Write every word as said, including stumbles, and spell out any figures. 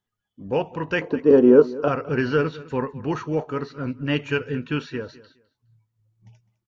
Both protected areas are reserves for bushwalkers and nature enthusiasts.